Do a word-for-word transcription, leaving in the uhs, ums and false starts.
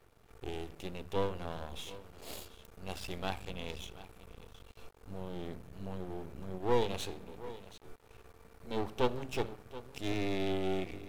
eh, tiene todas unos, unas imágenes muy, muy, muy buenas. Me gustó mucho que